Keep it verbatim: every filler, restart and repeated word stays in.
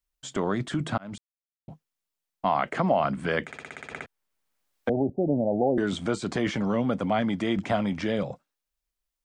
story two times. Aw, come on, Vic. They were sitting in a lawyer's visitation room at the Miami-Dade County Jail.